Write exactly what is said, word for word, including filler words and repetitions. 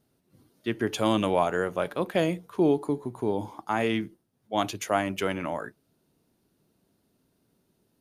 dip your toe in the water of like, okay, cool, cool, cool, cool. I want to try and join an org.